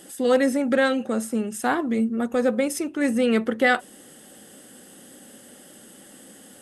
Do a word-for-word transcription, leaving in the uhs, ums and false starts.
flores em branco, assim, sabe? Uma coisa bem simplesinha, porque